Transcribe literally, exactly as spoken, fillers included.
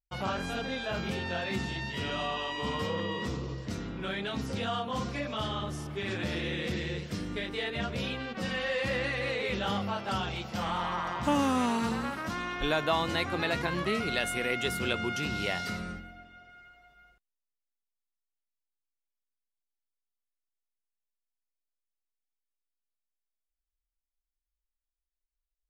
Farsa della vita recitiamo, noi non siamo che maschere, che tiene a vinte la fatalità. Oh, la donna è come la candela, si regge sulla bugia.